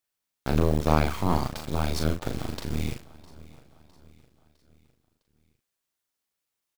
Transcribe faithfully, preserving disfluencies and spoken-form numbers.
and all thy heart lies open unto me.